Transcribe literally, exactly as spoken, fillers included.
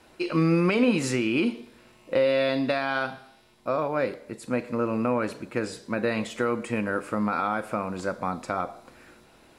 Mini Z, and uh, oh wait, it's making a little noise because my dang strobe tuner from my iPhone is up on top.